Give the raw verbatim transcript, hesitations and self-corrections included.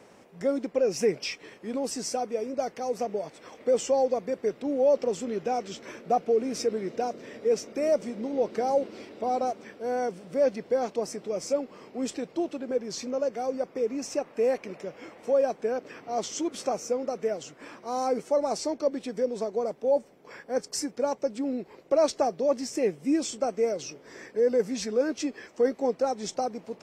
ganho de presente e não se sabe ainda a causa morte. O pessoal da B P T U, outras unidades da Polícia Militar, esteve no local para é, ver de perto a situação. O Instituto de Medicina Legal e a perícia técnica foi até a subestação da DESO. A informação que obtivemos agora há pouco é que se trata de um prestador de serviço da DESO. Ele é vigilante, foi encontrado em estado de